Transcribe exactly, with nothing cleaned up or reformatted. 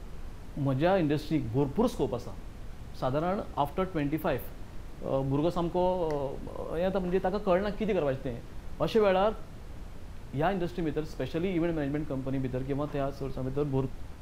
म्हज्या इंडस्ट्रीक भरपूर स्कोप आसा. सादारण आफ्टर ट्वेंटी फायव भुरगो सामको हें जाता म्हणजे ताका कळना कितें करपाचें तें. अशे वेळार ह्या इंडस्ट्री भितर स्पेशली इव्हेंट मॅनेजमेंट कंपनी भितर किंवा त्या सोर्सा भितर भर